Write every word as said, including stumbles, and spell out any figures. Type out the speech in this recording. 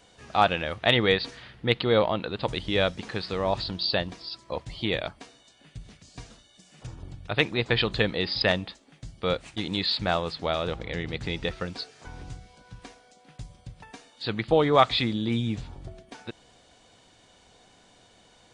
I don't know. Anyways, make your way onto the top of here because there are some scents up here. I think the official term is scent, but you can use smell as well. I don't think it really makes any difference. So before you actually leave